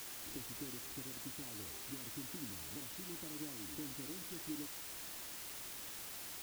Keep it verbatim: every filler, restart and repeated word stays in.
Escritores certificados de Argentina, Brasil y Paraguay. Conferencias y